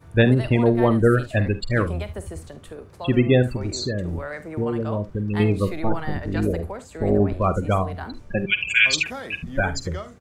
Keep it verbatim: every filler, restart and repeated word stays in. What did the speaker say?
Then came a wonder and a terror. She began to descend, rolling off the nave of platform to the wall, pulled by the goblins, and fasting.